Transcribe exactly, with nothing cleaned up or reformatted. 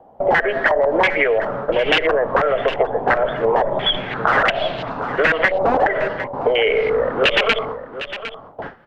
Una vista en el medio, en el medio en el cual los ojos están asignados. Los vectores, eh, nosotros, nosotros